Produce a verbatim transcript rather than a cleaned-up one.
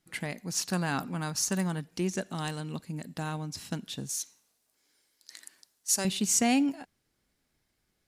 track was still out when I was sitting on a desert island looking at Darwin's finches. So she sang